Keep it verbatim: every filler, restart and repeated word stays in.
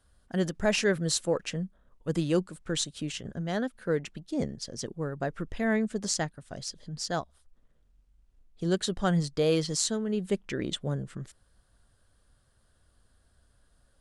Under the pressure of misfortune, or the yoke of persecution, a man of courage begins, as it were, by preparing for the sacrifice of himself. He looks upon his days as so many victories won from